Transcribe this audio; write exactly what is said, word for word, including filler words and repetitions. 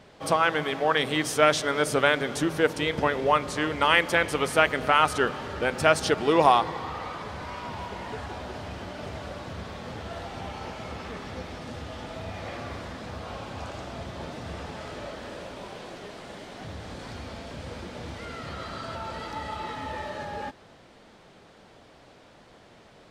Time in the morning heat session in this event in two fifteen point one two, nine tenths of a second faster than test chip Luha.